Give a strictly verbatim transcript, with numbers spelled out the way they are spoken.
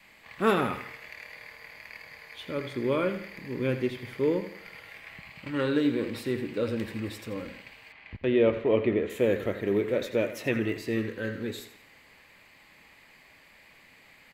Ah! Chugs away. We had this before. I'm going to leave it and see if it does anything this time. So yeah, I thought I'd give it a fair crack of the whip. That's about ten minutes in and it's